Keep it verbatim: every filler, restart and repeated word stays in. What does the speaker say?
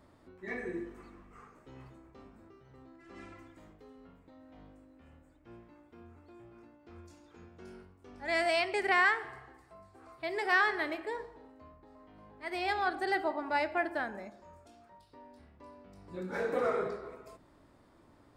ಏನಿದೆ అరే అదేంటిదిరా ఎన్ను కావన్నా నీకు అదేం వరదలే పాపం భయపడుతుంది